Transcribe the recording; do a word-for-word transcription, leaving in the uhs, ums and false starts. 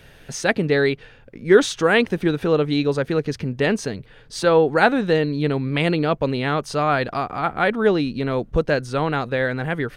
secondary, your strength, if you're the Philadelphia Eagles, I feel like is condensing. So rather than, you know, manning up on the outside, I, I'd really, you know, put that zone out there and then have your